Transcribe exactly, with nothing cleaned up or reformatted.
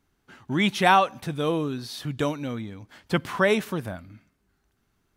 Reach out to those who don't know you, to pray for them.